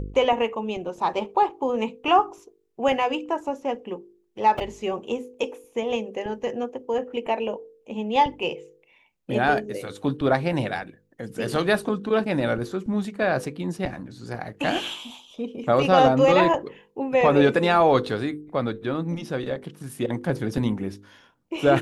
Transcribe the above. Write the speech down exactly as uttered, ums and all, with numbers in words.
te la recomiendo. O sea, después pones Clocks, Buenavista Social Club. La versión es excelente, no te, no te puedo explicar lo genial que es. Mira, Entonces, eso es cultura general. Sí. Eso ya es cultura general, eso es música de hace quince años. O sea, acá estamos sí, hablando de un bebé, cuando yo tenía ocho, ¿sí? Cuando yo ni sabía que existían canciones en inglés. O sea,